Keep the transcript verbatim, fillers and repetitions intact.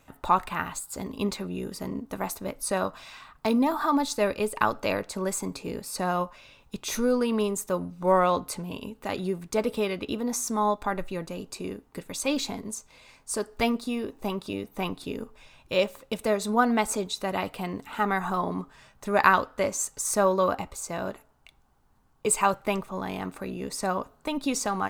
podcasts and interviews and the rest of it. So I know how much there is out there to listen to. So it truly means the world to me that you've dedicated even a small part of your day to Goodversations. So thank you, thank you, thank you. If if there's one message that I can hammer home throughout this solo episode, is how thankful I am for you. So thank you so much.